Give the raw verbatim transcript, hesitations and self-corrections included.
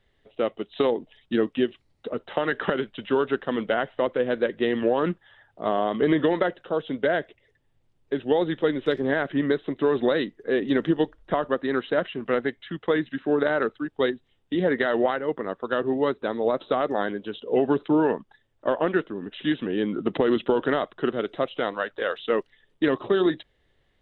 stuff. But still, you know, give a ton of credit to Georgia coming back. Thought they had that game won. Um, and then going back to Carson Beck, as well as he played in the second half, he missed some throws late. Uh, you know, people talk about the interception, but I think two plays before that or three plays, he had a guy wide open. I forgot who it was, down the left sideline, and just overthrew him, or underthrew him, excuse me, and the play was broken up. Could have had a touchdown right there. So, you know, clearly